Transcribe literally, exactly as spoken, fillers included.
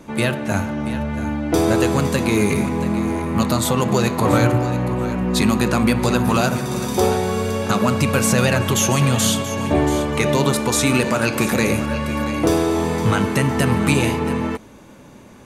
Despierta, date cuenta que no tan solo puedes correr, sino que también puedes volar. Aguanta y persevera en tus sueños, que todo es posible para el que cree. Mantente en pie.